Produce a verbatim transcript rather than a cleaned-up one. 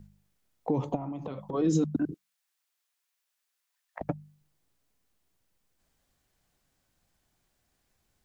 cortar muita coisa, né?